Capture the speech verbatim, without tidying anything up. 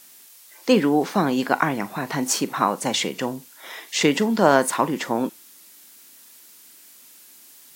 例如放一个二氧化碳气泡在水中，水中的草履虫